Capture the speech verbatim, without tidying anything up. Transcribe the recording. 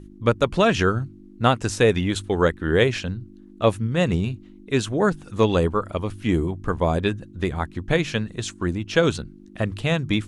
But the pleasure, not to say the useful recreation, of many is worth the labor of a few, provided the occupation is freely chosen and can be